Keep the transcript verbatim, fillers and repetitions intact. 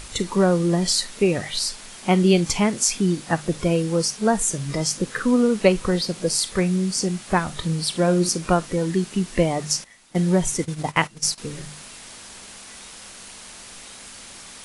to grow less fierce, and the intense heat of the day was lessened as the cooler vapors of the springs and fountains rose above their leafy beds and rested in the atmosphere.